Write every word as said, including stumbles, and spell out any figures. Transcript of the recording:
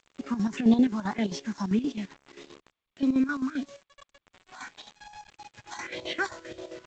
Vi kommer från en av våra äldsta familjer. Din mamma. Ja.